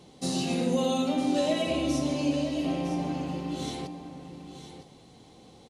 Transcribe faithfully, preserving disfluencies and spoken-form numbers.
You are amazing.